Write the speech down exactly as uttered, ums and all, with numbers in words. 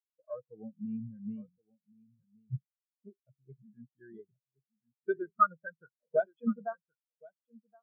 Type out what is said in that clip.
The article won't name their name. Which is infuriating. So they're trying to censor questions about questions about